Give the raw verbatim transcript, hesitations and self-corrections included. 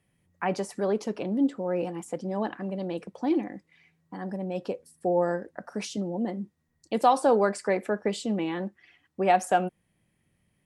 I just really took inventory and I said, you know what, I'm going to make a planner and I'm going to make it for a Christian woman. It also works great for a Christian man. We have some